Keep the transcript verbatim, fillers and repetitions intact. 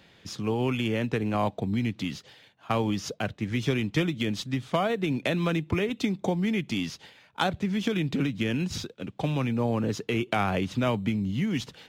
slowly entering our communities. How is artificial intelligence dividing and manipulating communities? Artificial intelligence, commonly known as A I, is now being used